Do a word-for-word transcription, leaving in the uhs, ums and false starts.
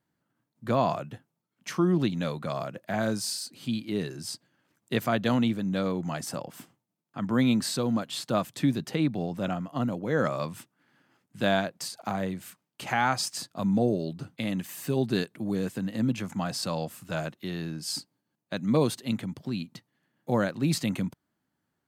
God, truly know God as he is, if I don't even know myself? I'm bringing so much stuff to the table that I'm unaware of, that I've cast a mold and filled it with an image of myself that is at most incomplete, or at least incomplete.